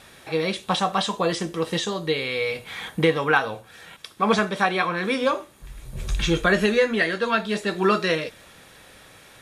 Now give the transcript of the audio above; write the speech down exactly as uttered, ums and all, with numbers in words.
Que veáis paso a paso cuál es el proceso de, de doblado. Vamos a empezar ya con el vídeo. Si os parece bien, mira, yo tengo aquí este culote